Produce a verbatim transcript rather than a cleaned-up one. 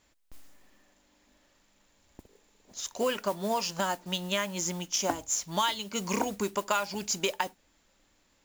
сколько можно от меня не замечать маленькой группой покажу тебе